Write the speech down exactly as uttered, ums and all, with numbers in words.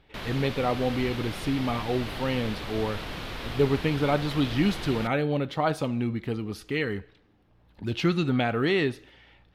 It meant that I won't be able to see my old friends, or there were things that I just was used to and I didn't want to try something new because it was scary. The truth of the matter is,